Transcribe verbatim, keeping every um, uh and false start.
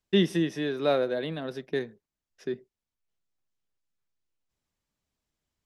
Sí, sí, sí, es la de harina, así que sí.